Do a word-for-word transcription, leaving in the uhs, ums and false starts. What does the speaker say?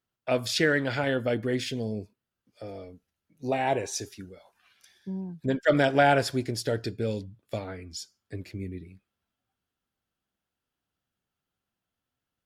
of sharing a higher vibrational uh, lattice, if you will. Mm. And then from that lattice, we can start to build vines and community.